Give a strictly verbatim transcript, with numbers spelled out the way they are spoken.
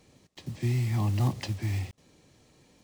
To be or not to be.